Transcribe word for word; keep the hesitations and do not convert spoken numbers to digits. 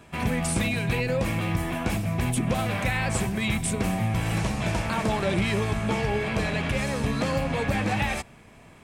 Quick, see you later. To all the guys who meet her. I wanna hear her moan and I get her alone when I ask.